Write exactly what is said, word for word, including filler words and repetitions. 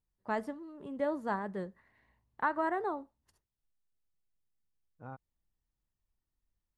quase um endeusada. Agora não.